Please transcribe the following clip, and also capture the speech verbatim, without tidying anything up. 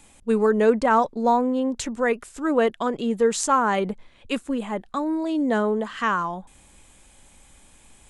We were no doubt longing to break through it on either side, if we had only known how.